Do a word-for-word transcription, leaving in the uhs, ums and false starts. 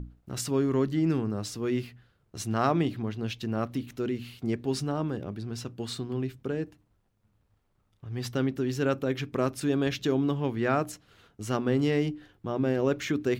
na svoju rodinu, na svojich známych, možno ešte na tých, ktorých nepoznáme, aby sme sa posunuli vpred. A miestami to vyzerá tak, že pracujeme ešte o mnoho viac za menej, máme lepšiu techniku,